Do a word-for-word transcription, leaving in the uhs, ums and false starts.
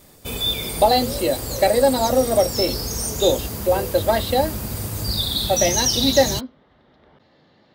València, carrer de Navarro Reverter, dos, plantes baixa, setena i vuitena.